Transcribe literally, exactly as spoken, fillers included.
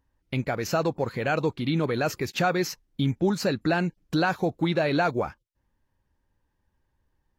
encabezado por Gerardo Quirino Velázquez Chávez, impulsa el plan Tlajo Cuida el Agua.